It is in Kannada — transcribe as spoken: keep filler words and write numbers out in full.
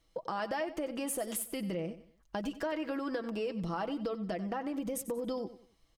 ಆದಾಯ ತೆರಿಗೆ ಸಲ್ಲಿಸ್ದಿದ್ರೆ ಅಧಿಕಾರಿಗಳು ನಮ್ಗೆ ಭಾರಿ ದೊಡ್ಡ ದಂಡನೇ ವಿಧಿಸ್ಬಹುದು.